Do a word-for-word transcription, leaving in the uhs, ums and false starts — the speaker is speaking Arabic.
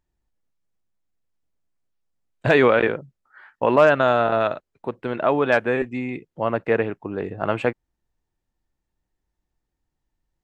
ايوه ايوه. والله انا كنت من اول اعدادي وانا كاره الكليه، انا مش